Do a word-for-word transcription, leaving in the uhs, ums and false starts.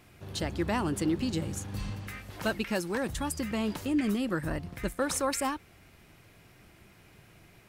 Check your balance in your P Js. But because we're a trusted bank in the neighborhood, the First Source app